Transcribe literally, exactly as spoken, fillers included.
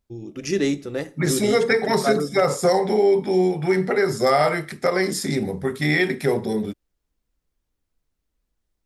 do, do direito, né? Precisa Jurídico ter tem vários. conscientização do, do, do empresário que está lá em cima, porque ele que é o dono do